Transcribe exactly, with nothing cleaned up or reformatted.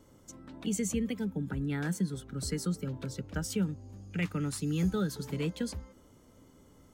y se sienten acompañadas en sus procesos de autoaceptación, reconocimiento de sus derechos